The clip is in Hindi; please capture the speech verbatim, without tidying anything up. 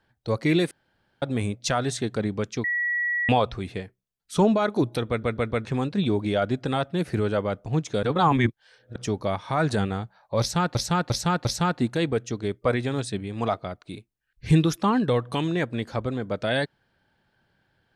तो अकेले में ही चालीस के करीब बच्चों की मौत हुई है। सोमवार को उत्तर प्रदेश मुख्यमंत्री योगी आदित्यनाथ ने फिरोजाबाद पहुंचकर जबराम बच्चों का हाल जाना और साथ साथ साथ साथ ही कई बच्चों के परिजनों से भी मुलाकात की। हिंदुस्तान डॉट कॉम ने अपनी खबर में बताया